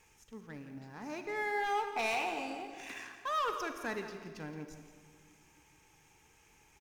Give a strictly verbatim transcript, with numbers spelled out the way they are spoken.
It's Raina. Hey, girl. Hey. Oh, I'm so excited you could join me today.